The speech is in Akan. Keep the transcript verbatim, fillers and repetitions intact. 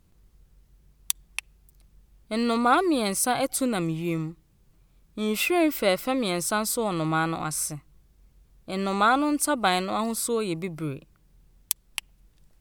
Nnomaa mmiɛnsa atu nam wiem. Nhwiren fɛɛfɛ mmiɛnsa nso wɔ nnomaa no ase. Nnomaa no ntaban no ahosuo yɛ bibire.